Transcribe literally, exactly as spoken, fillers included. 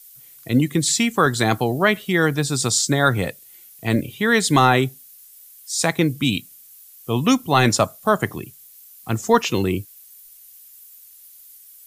And you can see, for example, right here, this is a snare hit. And here is my second beat. The loop lines up perfectly. Unfortunately,